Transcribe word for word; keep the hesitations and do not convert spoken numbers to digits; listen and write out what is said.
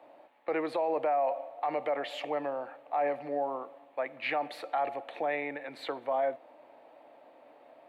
but it was all about, I'm a better swimmer. I have more like jumps out of a plane and survived.